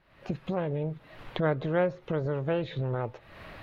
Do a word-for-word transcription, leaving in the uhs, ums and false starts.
Active planning to address preservation matters.